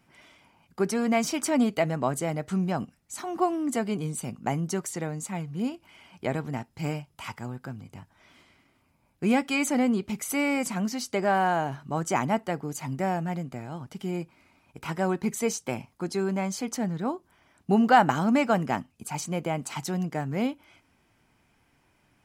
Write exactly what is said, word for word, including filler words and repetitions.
꾸준한 실천이 있다면 머지않아 분명 성공적인 인생, 만족스러운 삶이 여러분 앞에 다가올 겁니다. 의학계에서는 이 백세 장수 시대가 머지않았다고 장담하는데요. 특히 다가올 백세 시대, 꾸준한 실천으로 몸과 마음의 건강, 자신에 대한 자존감을